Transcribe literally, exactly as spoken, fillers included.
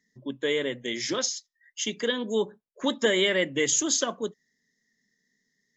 cu tăiere de jos și crângul cu tăiere de sus sau cu